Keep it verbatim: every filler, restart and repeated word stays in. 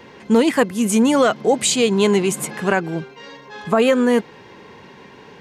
но их объединила общая ненависть к врагу. Военные